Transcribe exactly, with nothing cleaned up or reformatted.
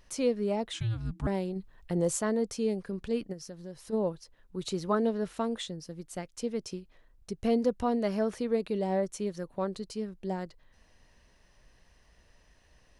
of the action of the brain and the sanity and completeness of the thought, which is one of the functions of its activity, depend upon the healthy regularity of the quantity of blood